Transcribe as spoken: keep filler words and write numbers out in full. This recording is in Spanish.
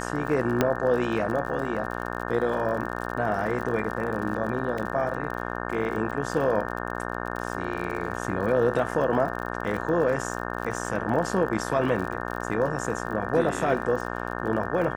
sí que no podía, no podía, pero nada, ahí tuve que tener un dominio del parry, que incluso, si, si lo veo de otra forma, el juego es, es hermoso visualmente. Si vos haces unos buenos sí. saltos, unos buenos